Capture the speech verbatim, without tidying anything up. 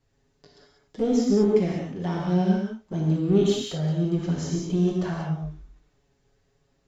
Please look at Lahore when you reach the university town.